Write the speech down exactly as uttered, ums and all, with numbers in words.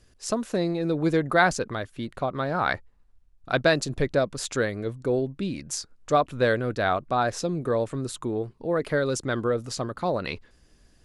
Something in the withered grass at my feet caught my eye. I bent and picked up a string of gold beads, dropped there, no doubt, by some girl from the school or a careless member of the summer colony.